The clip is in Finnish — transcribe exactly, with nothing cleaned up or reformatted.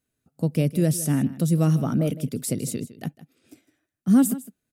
kokee työssään tosi vahvaa merkityksellisyyttä.